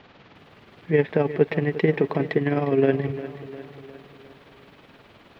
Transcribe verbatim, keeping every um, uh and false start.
We have the opportunity to continue our learning.